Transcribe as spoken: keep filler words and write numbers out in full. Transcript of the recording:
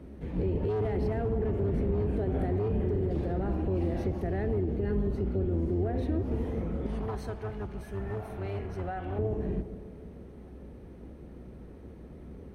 Eh, era ya un reconocimiento al talento y al trabajo de Ayestarán, el gran musicólogo uruguayo, y nosotros lo que hicimos fue llevarlo